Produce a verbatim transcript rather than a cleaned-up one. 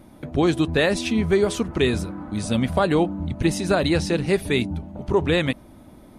Depois do teste veio a surpresa. O exame falhou e precisaria ser refeito. O problema é